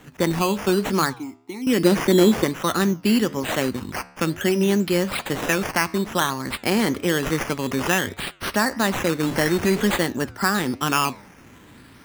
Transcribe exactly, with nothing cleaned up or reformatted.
Then Whole Foods Market. They're your destination for unbeatable savings, from premium gifts to show-stopping flowers and irresistible desserts. Start by saving thirty-three percent with Prime on all